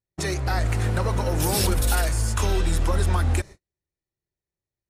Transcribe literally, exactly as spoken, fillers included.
J Ike, now I gotta roll with ice. Cold, these brothers my gang.